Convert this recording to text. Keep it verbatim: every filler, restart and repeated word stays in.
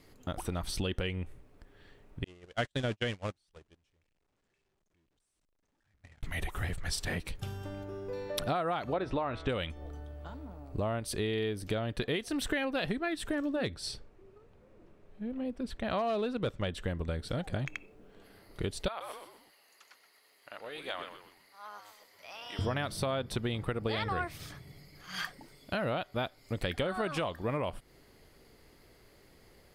That's enough sleeping. Actually, no, Jane wanted to sleep, didn't she? I made a grave mistake. Alright, what is Lawrence doing? Oh. Lawrence is going to eat some scrambled eggs. Who made scrambled eggs? Who made the scrambled... Oh, Elizabeth made scrambled eggs. Okay. Good stuff. Alright, where are you going? You've run outside to be incredibly angry. Alright, that... Okay, go for a jog. Run it off.